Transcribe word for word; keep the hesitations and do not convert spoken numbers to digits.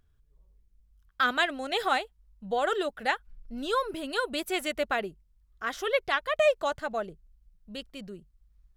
আমার মনে হয় বড়লোকরা নিয়ম ভেঙেও বেঁচে যেতে পারে। আসলে টাকাটাই কথা বলে। ব্যক্তি দুই